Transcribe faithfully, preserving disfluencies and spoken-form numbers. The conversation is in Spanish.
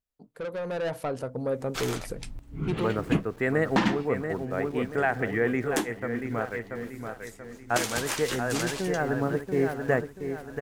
Creo que no me haría falta como de tanto dulce. ¿Y tú? Bueno, Feto tiene un muy buen punto ahí. Y claro, yo elijo esa misma, esa misma, esa misma. Además de que, además de que, además de que,